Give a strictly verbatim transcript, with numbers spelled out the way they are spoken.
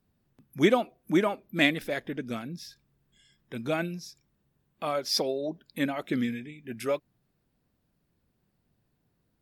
We don't we don't manufacture the guns. The guns are sold in our community. The drug